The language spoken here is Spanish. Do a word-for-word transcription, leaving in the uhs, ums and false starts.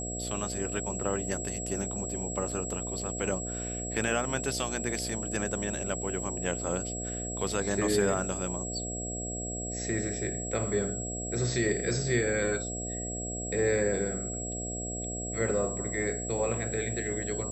son así recontra brillantes y tienen como tiempo para hacer otras cosas, pero generalmente son gente que siempre tiene también el apoyo familiar, ¿sabes? Cosa que no se da en Sí, los demás. sí, sí, sí, también. Eso sí, eso sí es eh, verdad, porque toda la gente del interior que yo